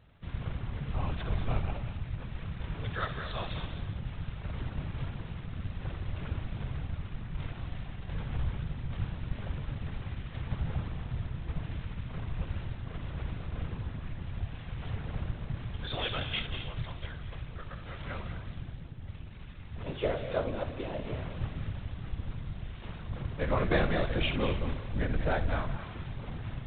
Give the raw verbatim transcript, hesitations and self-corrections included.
Oh, let's go further. The drop is awesome. There's only about eight people up there. And Jared's coming up behind you. They're going to ban me like a schmook. We're in the attack now.